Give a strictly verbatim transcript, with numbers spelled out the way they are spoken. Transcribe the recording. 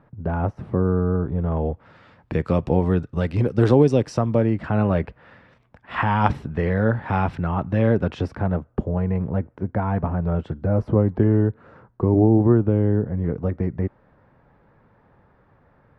that's for, you know, pick up over, like, you know, there's always like somebody kind of like half there, half not there. That's just kind of pointing, like the guy behind the register, that's right there, go over there. And you like, they, they,